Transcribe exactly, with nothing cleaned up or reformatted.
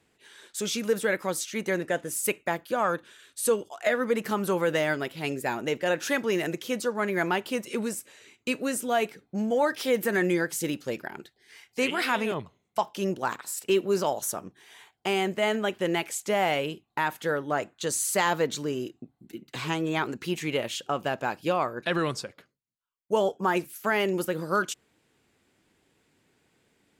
So she lives right across the street there, and they've got this sick backyard. So everybody comes over there and like hangs out. And they've got a trampoline, and the kids are running around. My kids, it was, it was like more kids than a New York City playground. They Damn. were having a fucking blast. It was awesome. And then like the next day, after like just savagely hanging out in the petri dish of that backyard, everyone's sick. Well, my friend was like, her